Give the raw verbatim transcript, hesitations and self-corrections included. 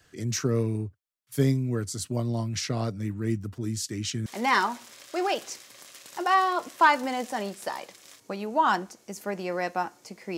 intro thing where it's this one long shot and they raid the police station. And now we wait about five minutes on each side. What you want is for the arepa to create